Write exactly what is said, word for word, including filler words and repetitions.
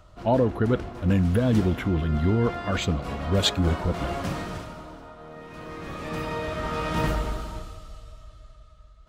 AutoCribbit, an invaluable tool in your arsenal of rescue equipment.